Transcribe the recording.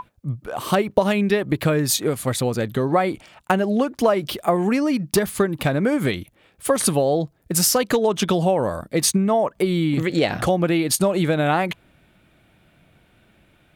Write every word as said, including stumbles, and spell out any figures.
hype behind it because, first of all, it's Edgar Wright, and it looked like a really different kind of movie. First of all, it's a psychological horror. It's not a yeah. comedy. It's not even an act.